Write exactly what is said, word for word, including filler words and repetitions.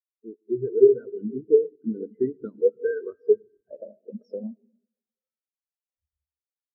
Is, is it really that windy here? I mean, the trees don't look very rusted. I don't think so.